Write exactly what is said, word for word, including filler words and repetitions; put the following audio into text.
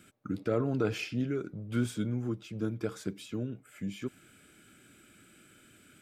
Le talon d'Achille de ce nouveau type d'interception fut surtout